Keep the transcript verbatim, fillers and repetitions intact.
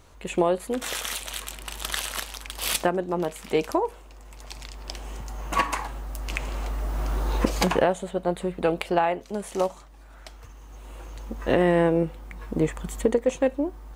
geschmolzen. Damit machen wir jetzt die Deko. Als erstes wird natürlich wieder ein kleines Loch ähm, in die Spritztüte geschnitten.